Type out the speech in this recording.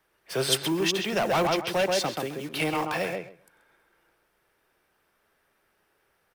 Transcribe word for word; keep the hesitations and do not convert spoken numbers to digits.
He says it's foolish to do that. Why would you pledge something you cannot pay?